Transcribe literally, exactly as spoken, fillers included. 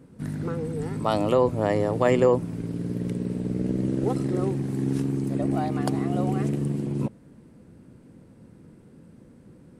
Măng, măng luôn rồi quay luôn. Quất luôn. Đúng rồi, măng ăn luôn á.